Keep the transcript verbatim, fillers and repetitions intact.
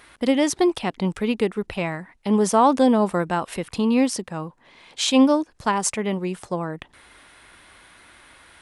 but it has been kept in pretty good repair and was all done over about fifteen years ago, shingled, plastered, and refloored.